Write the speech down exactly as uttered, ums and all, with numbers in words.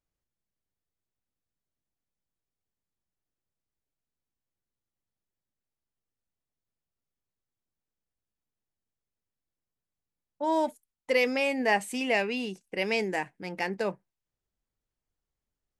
Uf, tremenda, sí la vi, tremenda, me encantó.